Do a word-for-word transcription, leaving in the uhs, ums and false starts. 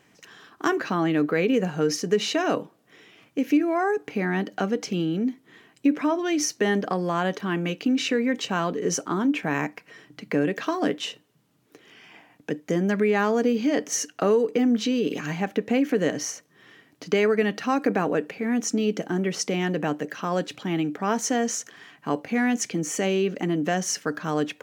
I'm Colleen O'Grady, the host of the show. If you are a parent of a teen, you probably spend a lot of time making sure your child is on track to go to college. But then the reality hits. O M G, I have to pay for this. Today we're going to talk about what parents need to understand about the college planning process, how parents can save and invest for college